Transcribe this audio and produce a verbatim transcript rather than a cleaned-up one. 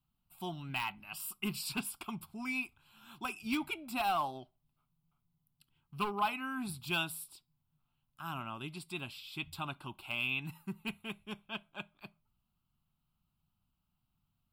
madness. It's just complete, like, you can tell the writers just, I don't know, they just did a shit ton of cocaine.